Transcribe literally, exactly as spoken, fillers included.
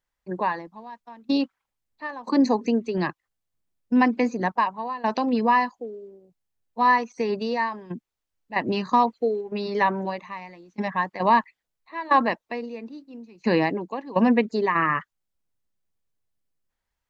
เห็นกว่าเลย เพราะว่าตอนที่ ถ้าเราขึ้นชกจริง ๆ อะ มันเป็นศิลปะ เพราะว่าเราต้องมีไหว้ครู ไหว้ Stadium แบบมีครอบครู มีรำมวยไทย อะไรงี้ ใช่ไหมคะ แต่ว่าถ้าเราแบบไปเรียนที่ยิมเฉย ๆ อะ หนูก็ถือว่ามันเป็นกีฬา